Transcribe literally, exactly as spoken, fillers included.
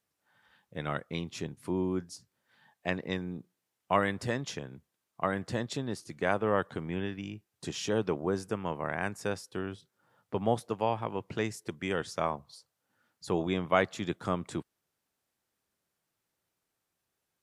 in our ancient foods, and in our intention. Our intention is to gather our community, to share the wisdom of our ancestors, but most of all, have a place to be ourselves. So we invite you to come to